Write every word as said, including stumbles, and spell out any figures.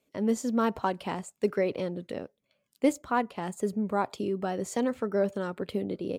and this is my podcast, The Great Antidote. This podcast has been brought to you by the Center for Growth and Opportunity